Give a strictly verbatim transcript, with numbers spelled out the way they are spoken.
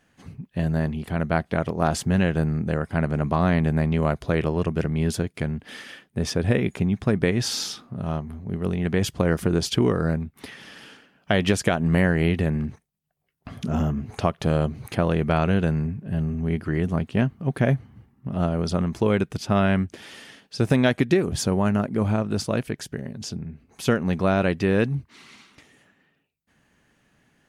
And then he kind of backed out at last minute, and they were kind of in a bind, and they knew I played a little bit of music, and they said, hey, can you play bass? Um, we really need a bass player for this tour. And I had just gotten married and um, talked to Kelly about it, and, and we agreed, like, yeah, okay. Uh, I was unemployed at the time. It's a thing I could do, so why not go have this life experience? And certainly glad I did.